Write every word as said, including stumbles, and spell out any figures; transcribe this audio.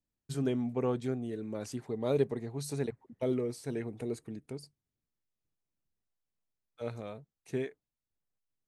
Es un embrollo ni el más hijo de madre, porque justo se le juntan los, se le juntan los culitos. Ajá. ¿Qué?